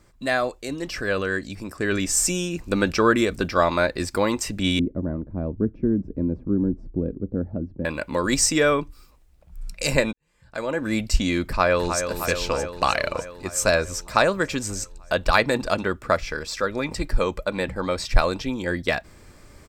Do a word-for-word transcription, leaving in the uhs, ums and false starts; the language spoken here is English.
Now, in the trailer, you can clearly see the majority of the drama is going to be around Kyle Richards and this rumored split with her husband, Mauricio. And I want to read to you Kyle's Kyle, official Kyle, bio. Kyle, it says, Kyle Richards is a diamond under pressure, struggling to cope amid her most challenging year yet.